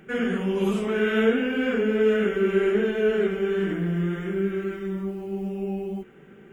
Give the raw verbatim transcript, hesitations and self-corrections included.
Deus meu.